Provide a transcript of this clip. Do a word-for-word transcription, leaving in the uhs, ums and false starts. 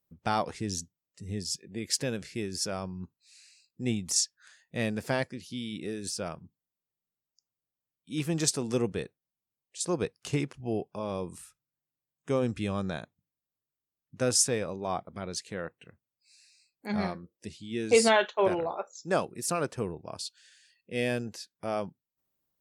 about his his the extent of his um needs, and the fact that he is um even just a little bit, just a little bit capable of going beyond that, does say a lot about his character. Mm-hmm. Um, that he is. He's not a total better. loss. No, it's not a total loss, and um,